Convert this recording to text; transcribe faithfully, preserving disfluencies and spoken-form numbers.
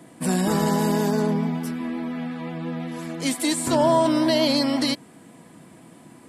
Wärmt ist die Sonne in die